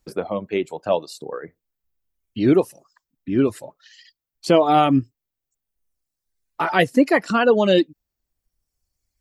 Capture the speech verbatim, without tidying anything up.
the homepage will tell the story. Beautiful. Beautiful. So um, I, I think I kind of want to